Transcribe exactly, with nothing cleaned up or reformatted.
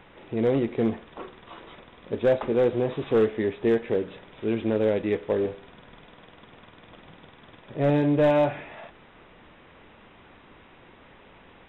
you know, you can adjust it as necessary for your stair treads. So there's another idea for you. And uh,